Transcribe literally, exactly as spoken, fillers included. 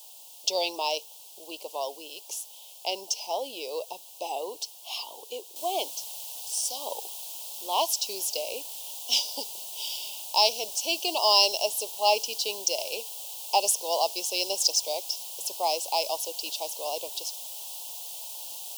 during my week of all weeks and tell you about how it went. So, last Tuesday, I had taken on a supply teaching day at a school, obviously in this district. Surprise, I also teach high school. I don't just